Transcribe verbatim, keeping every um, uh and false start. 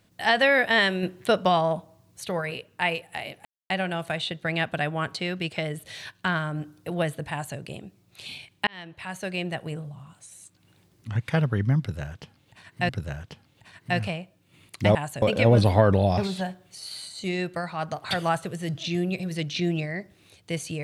Other um, football story, I, I I don't know if I should bring up, but I want to because um, it was the Paso game. Um, Paso game that we lost. I kind of remember that. Remember okay. that. Yeah. Okay. That, Paso. I think it was, was a hard loss. It was a super hard, hard loss. It was a junior. He was a junior this year.